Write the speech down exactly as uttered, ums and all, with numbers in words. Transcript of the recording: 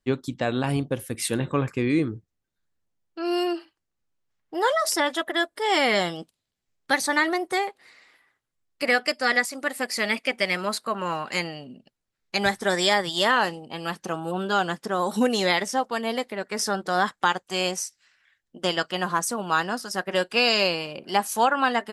quitar las imperfecciones con las que vivimos. Mm, no lo sé, yo creo que personalmente creo que todas las imperfecciones que tenemos como en, en nuestro día a día, en, en nuestro mundo, en nuestro universo, ponele, creo que son todas partes de lo que nos hace humanos. O sea, creo que la forma en la que